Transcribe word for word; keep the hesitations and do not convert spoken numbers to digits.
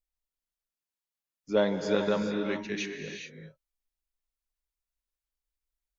زنگ زدم لوله کش بیاد.